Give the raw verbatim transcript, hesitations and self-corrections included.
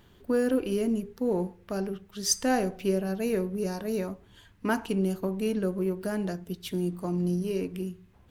kwero iye ni po pa Lukristayo pyera aryo wi aryo ma kinekogi lobo Uganda pi cung i kom niyegi.